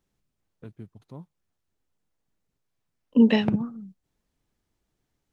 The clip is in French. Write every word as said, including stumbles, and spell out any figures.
Et puis pour toi? Ben moi,